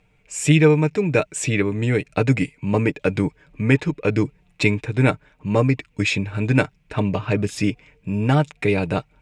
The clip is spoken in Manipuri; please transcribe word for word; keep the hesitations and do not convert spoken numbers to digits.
ꯁꯤꯔꯕ ꯃꯇꯨꯡꯗ ꯁꯤꯔꯕ ꯃꯤꯑꯣꯏ ꯑꯗꯨꯒꯤ ꯃꯃꯤꯠ ꯑꯗꯨ ꯃꯤꯠꯊꯨꯞ ꯑꯗꯨ ꯆꯤꯡꯊꯗꯨꯅ ꯃꯃꯤꯠ ꯎꯏꯁꯤꯟꯍꯟꯗꯨꯅ ꯊꯝꯕ ꯍꯥꯏꯕꯁꯤ ꯅꯥꯠ ꯀꯌꯥꯗ